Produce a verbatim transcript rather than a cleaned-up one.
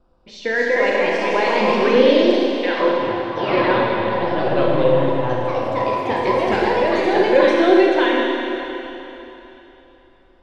Sure, so I can sweat and breathe. No. You know? It's tough. It's tough. It's tough. It was still a good time.